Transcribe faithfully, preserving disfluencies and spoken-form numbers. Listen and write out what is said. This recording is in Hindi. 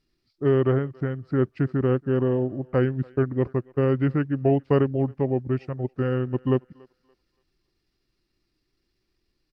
रहन सहन से अच्छे से रहकर वो टाइम स्पेंड कर सकता है। जैसे कि बहुत सारे मोड्स ऑफ ऑपरेशन होते हैं, मतलब